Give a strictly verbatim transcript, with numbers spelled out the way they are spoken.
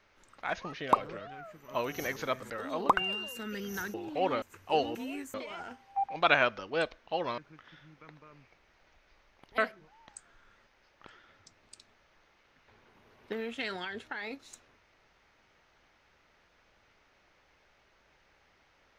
Ice cream machine out there. Oh, we can exit out the door. Oh, look. Oh, hold up. Oh, I'm about to have the whip. Hold on. Did you say large fries?